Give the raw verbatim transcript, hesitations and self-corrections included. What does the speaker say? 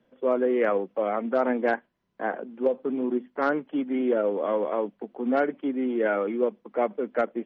سوالي او په همدارنګه دوه په نورستان کې دي او او او په کونړ کې دي او یو په کاپیسا